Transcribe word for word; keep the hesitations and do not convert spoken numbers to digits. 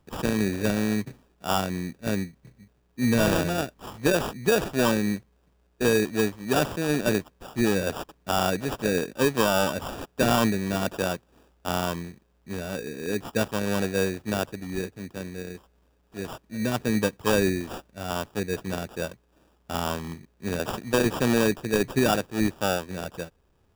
zone, um, and no, this, this one, the, the wrestling is just, uh, just a overall astounding matchup. Um, you know, it's definitely one of those match of the year contenders. Just nothing but praise, uh, for this matchup. Um, you know, very similar to the two out of three falls matchup.